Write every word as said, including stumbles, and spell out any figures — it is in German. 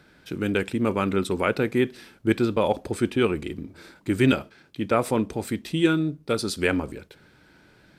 Wenn der Klimawandel so weitergeht, wird es aber auch Profiteure geben, Gewinner, die davon profitieren, dass es wärmer wird.